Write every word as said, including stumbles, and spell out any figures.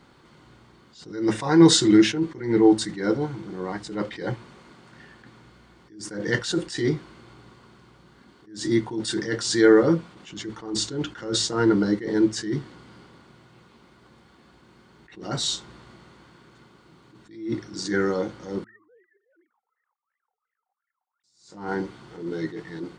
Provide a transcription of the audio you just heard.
So then the final solution, putting it all together, I'm going to write it up here, is that x of t is equal to x zero, which is your constant, cosine omega nt, plus v zero over sine omega nt.